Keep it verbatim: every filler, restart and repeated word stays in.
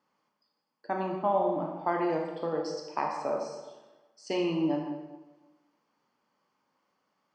Coming home, a party of tourists pass us, singing a